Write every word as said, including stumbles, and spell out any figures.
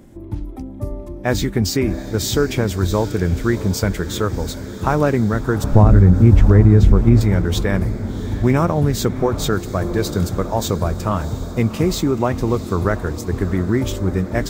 As you can see, the search has resulted in three concentric circles, highlighting records plotted in each radius for easy understanding. We not only support search by distance but also by time, in case you would like to look for records that could be reached within X